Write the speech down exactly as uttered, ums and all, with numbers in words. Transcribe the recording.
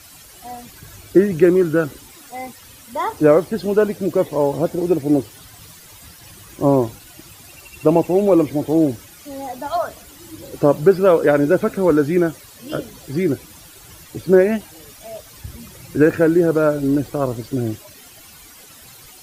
اه ايه الجميل ده؟ اه ده لو عرفت اسمه ده ليك مكافأة اهو. هات العود اللي في النص. اه ده مطعوم ولا مش مطعوم؟ ده عود. طب بذرة يعني ده فاكهة ولا زينة؟ زينة. زينة. اسمها ايه؟ اه ده يخليها بقى الناس تعرف اسمها ايه.